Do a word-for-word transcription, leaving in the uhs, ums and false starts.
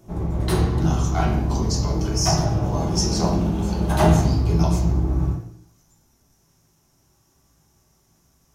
Nach einem Kreuzbandriss war die Saison für Kofi gelaufen.